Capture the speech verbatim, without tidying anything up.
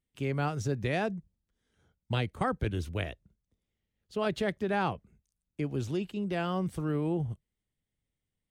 came out and said, Dad, my carpet is wet. So I checked it out. It was leaking down through